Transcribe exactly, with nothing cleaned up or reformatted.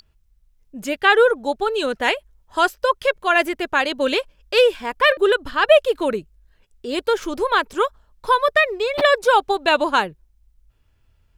যে কারুর গোপনীয়তায় হস্তক্ষেপ করা যেতে পারে বলে এই হ্যাকারগুলো ভাবে কী করে? এ তো শুধুমাত্র ক্ষমতার নির্লজ্জ অপব্যবহার!